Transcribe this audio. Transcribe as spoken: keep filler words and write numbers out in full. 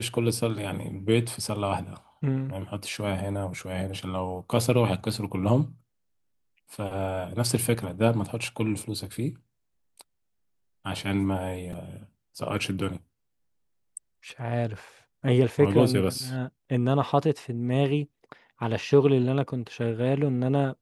مش كل سلة يعني البيت في سلة واحدة. امم. يعني نحط شوية هنا وشوية هنا عشان لو كسروا هيتكسروا كلهم. فنفس الفكرة ده ما تحطش كل فلوسك فيه عشان ما يسقطش الدنيا. مش عارف، هي هو الفكرة جزء ان بس. انا ان انا حاطط في دماغي على الشغل اللي انا كنت شغاله ان انا